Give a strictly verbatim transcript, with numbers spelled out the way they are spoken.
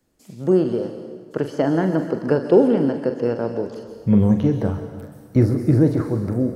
были профессионально подготовлены к этой работе? Многие, да. Из, из этих вот двух